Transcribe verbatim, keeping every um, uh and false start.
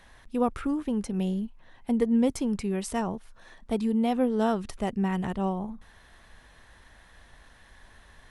You are proving to me and admitting to yourself that you never loved that man at all.